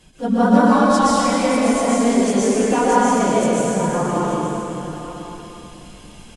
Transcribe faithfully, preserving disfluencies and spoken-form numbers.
The mother